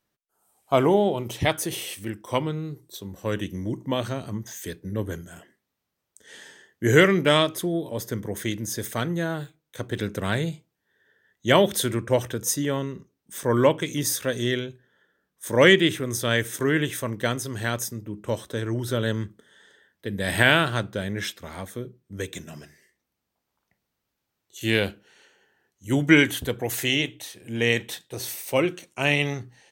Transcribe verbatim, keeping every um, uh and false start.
Hallo und herzlich willkommen zum heutigen Mutmacher am vierten November. Wir hören dazu aus dem Propheten Sephania, Kapitel drei: Jauchze, du Tochter Zion, frohlocke Israel, freue dich und sei fröhlich von ganzem Herzen, du Tochter Jerusalem, denn der Herr hat deine Strafe weggenommen. Hier jubelt der Prophet, lädt das Volk ein,